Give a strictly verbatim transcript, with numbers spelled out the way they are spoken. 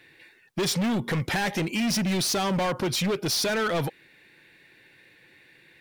This new, compact, and easy-to-use soundbar puts you at the center of